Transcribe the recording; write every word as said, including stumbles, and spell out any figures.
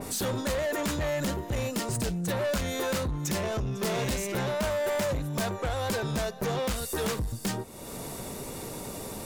So many, many things to tell you. Tell me what is life, my brother, not go through.